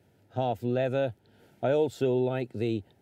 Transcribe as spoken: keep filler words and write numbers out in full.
half leather. I also like the